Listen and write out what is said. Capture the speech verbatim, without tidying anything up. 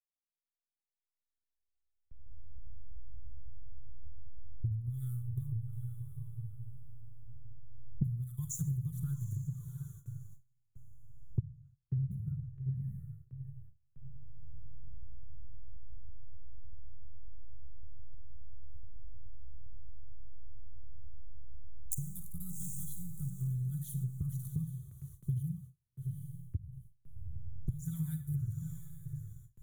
بس عشان انت مالكش في الطبخ تختار ماشي. عايز لو حاجة